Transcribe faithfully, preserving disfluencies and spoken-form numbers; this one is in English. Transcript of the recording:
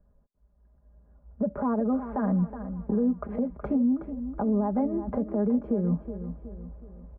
The Prodigal Son, Luke fifteen, eleven to thirty-two.